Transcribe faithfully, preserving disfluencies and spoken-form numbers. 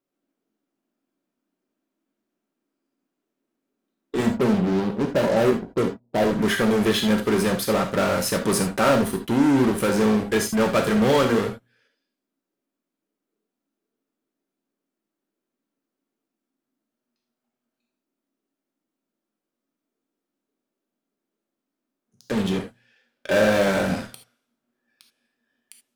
Entendi. Então, aí você está buscando um investimento, por exemplo, sei lá, para se aposentar no futuro, fazer um, esse meu patrimônio. Entendi. É,